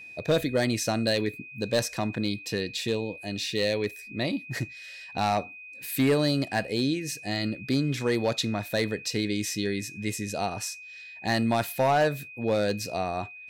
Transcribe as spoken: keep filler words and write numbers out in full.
a perfect rainy Sunday with the best company to chill and share with me. uh, feeling at ease and binge rewatching my favorite T V series, This Is Us. And my five words are